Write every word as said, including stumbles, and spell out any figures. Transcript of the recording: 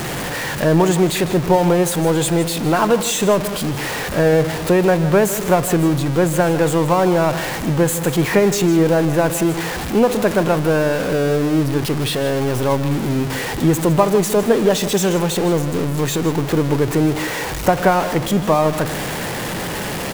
Możesz mieć świetny pomysł, możesz mieć nawet środki, to jednak bez pracy ludzi, bez zaangażowania i bez takiej chęci realizacji, no to tak naprawdę nic wielkiego się nie zrobi i jest to bardzo istotne i ja się cieszę, że właśnie u nas w Ośrodku Kultury w Bogatyni taka ekipa, tak